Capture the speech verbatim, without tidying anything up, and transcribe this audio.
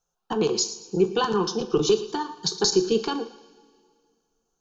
A més, ni plànols ni projecte especifiquen